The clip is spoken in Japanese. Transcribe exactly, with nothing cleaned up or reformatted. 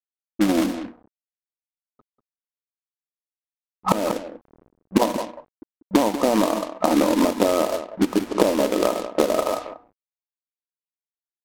はい。まあ、まあ、岡山、あの、また、いくつかまでがあったら、